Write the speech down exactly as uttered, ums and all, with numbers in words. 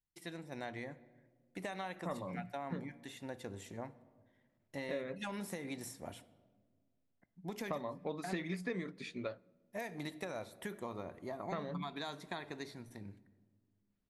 Değiştirdim senaryoyu. Bir tane arkadaşım var, Tamam. tamam mı? Hı. Yurt dışında çalışıyor. Ee, bir de Evet. onun sevgilisi var. Bu çocuk Tamam. O da ben, sevgilisi de mi yurt dışında? evet birlikteler. Türk o da. Yani onun ama Tamam. birazcık arkadaşın senin.